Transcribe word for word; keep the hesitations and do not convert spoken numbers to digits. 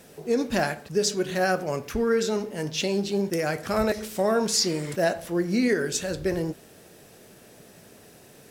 Impact this would have on tourism and changing the iconic farm scene that for years has been in